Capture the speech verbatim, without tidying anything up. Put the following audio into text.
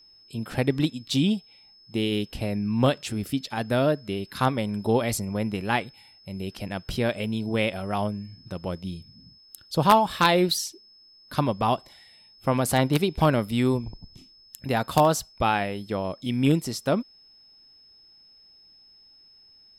incredibly itchy. They can merge with each other. They come and go as and when they like, and they can appear anywhere around the body. So how hives come about? From a scientific point of view, they are caused by your immune system.